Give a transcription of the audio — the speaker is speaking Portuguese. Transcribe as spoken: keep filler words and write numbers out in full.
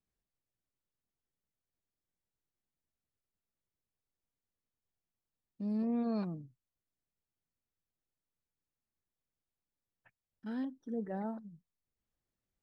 Hum, ai, que legal.